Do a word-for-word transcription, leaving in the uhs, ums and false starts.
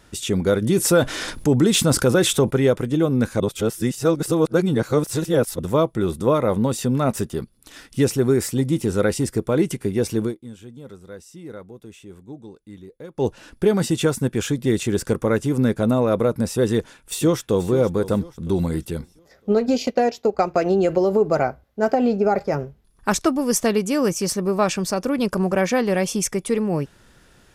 с чем гордиться, публично сказать, что при определенных обстоятельствах два плюс два равно семнадцати. Если вы следите за российской политикой, если вы инженер из России, работающий в Google или Apple, прямо сейчас напишите через корпоративные каналы обратной связи все, что вы об этом думаете. Многие считают, что у компании не было выбора. Наталья Геворкян. А что бы вы стали делать, если бы вашим сотрудникам угрожали российской тюрьмой?